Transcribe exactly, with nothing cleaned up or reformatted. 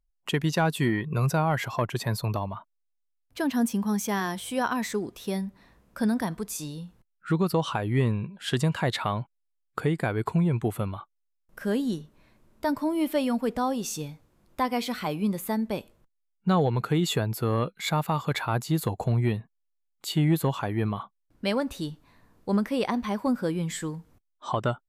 这批家具能在二十号之前送到吗？正常情况下需要二十五天，可能赶不及。如果走海运，时间太长，可以改为空运部分吗？可以，但空运费用会高一些，大概是海运的三倍。那我们可以选择沙发和茶几走空运，其余走海运吗？没问题，我们可以安排混合运输。好的。